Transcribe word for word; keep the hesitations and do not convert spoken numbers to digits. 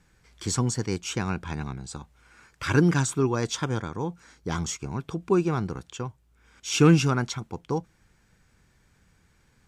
기성세대의 취향을 반영하면서 다른 가수들과의 차별화로 양수경을 돋보이게 만들었죠. 시원시원한 창법도